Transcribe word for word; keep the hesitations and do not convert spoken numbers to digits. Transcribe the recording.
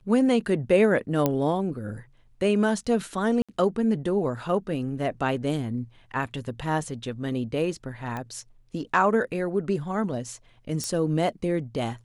When they could bear it no longer, they must have finally opened the door, hoping that by then, after the passage of many days perhaps, the outer air would be harmless, and so met their death.